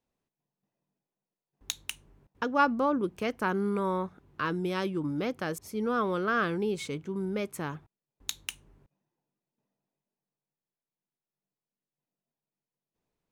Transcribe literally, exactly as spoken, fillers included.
Agbábọ́ọ̀lù kẹta na àmì ayò mẹ́ta sínú àwọn láàrin ìṣẹ́jú mẹ́ta.